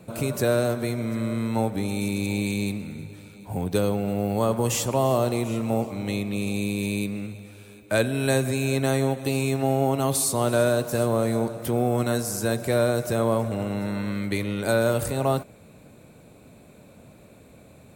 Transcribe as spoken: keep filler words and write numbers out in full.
كتاب مبين هدى وبشرى للمؤمنين الذين يقيمون الصلاة ويؤتون الزكاة وهم بالآخرة